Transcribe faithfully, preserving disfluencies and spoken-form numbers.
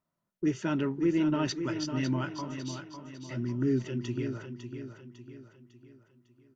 We found a really nice place near my office, and we moved in together.